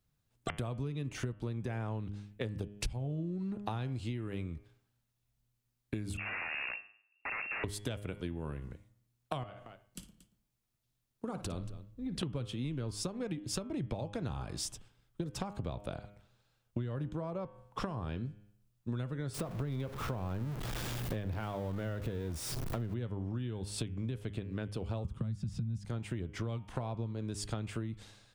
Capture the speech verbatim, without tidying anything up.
doubling and tripling down, and the tone I'm hearing is most definitely worrying me. All right, all right. We're not done. done. We get to a bunch of emails. Somebody, somebody balkanized. We're going to talk about that. We already brought up crime. We're never going to stop bringing up crime and how America is, I mean, we have a real significant mental health crisis in this country, a drug problem in this country.